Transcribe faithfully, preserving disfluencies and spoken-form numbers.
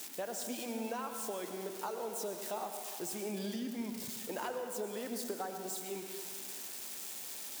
Ja, dass wir ihm nachfolgen mit all unserer Kraft, dass wir ihn lieben in all unseren Lebensbereichen, dass wir ihn